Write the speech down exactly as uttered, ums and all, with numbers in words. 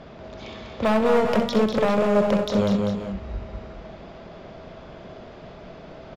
Правила такие, правила такие.